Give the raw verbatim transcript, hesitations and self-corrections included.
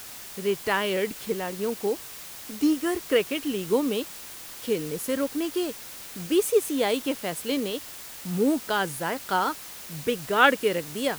Retired खिलाड़ियों को दीगर क्रिकेट लीगों में खेलने से रोकने के बी सी सी आई के फैसले ने मुंह का जायका बिगाड़ के रख दिया।